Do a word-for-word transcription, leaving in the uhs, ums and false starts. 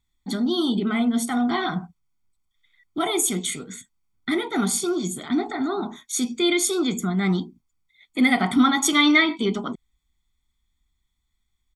女にリマインドしたのが、What is your truth? あなたの真実、あなたの知っている真実は何？で、なんか友達がいないっていうところで